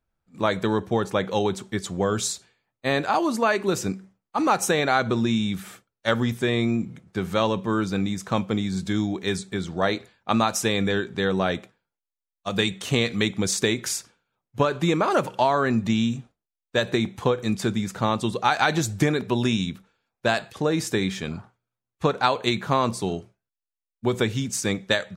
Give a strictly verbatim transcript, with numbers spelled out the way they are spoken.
like the reports like, oh, it's it's worse. And I was like, listen, I'm not saying I believe everything developers and these companies do is is right. I'm not saying they're they're like uh, they can't make mistakes. But the amount of R and D that they put into these consoles, I, I just didn't believe that PlayStation put out a console with a heatsink that